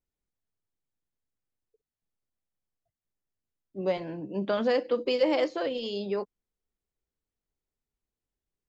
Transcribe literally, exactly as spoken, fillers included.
Bueno, entonces tú pides eso y yo